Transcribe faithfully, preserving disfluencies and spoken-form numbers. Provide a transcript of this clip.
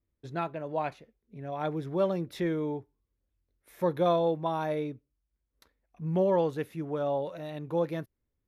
was not going to watch it. You know, I was willing to forgo my morals, if you will, and go against